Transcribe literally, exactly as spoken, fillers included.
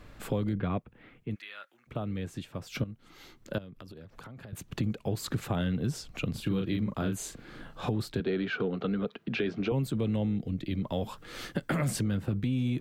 Folge gab, in der unplanmäßig fast schon, äh, also er krankheitsbedingt ausgefallen ist. Jon Stewart eben als Host der Daily Show und dann hat Jason Jones übernommen und eben auch Samantha Bee